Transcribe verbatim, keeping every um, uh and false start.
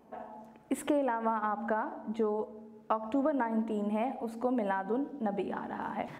इसके अलावा आपका जो अक्टूबर नाइनटीन है उसको मिलादुन नबी आ रहा है।